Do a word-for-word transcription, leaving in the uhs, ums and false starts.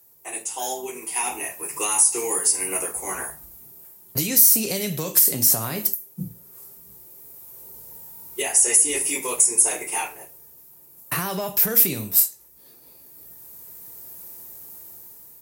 and a tall wooden cabinet with glass doors in another corner. Do you see any books inside? Yes, I see a few books inside the cabinet. How about perfumes?